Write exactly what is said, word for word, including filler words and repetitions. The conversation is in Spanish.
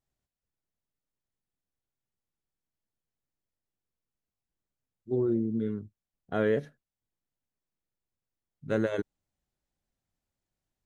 Uy, me- a ver, dale, dale.